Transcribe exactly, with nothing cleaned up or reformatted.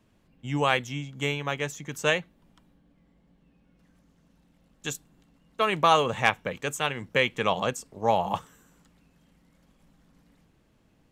U I G game, I guess you could say. Just don't even bother with half-baked. That's not even baked at all. It's raw.